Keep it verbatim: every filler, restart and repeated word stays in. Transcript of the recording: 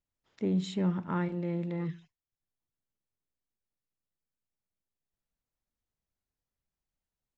Değişiyor aileyle.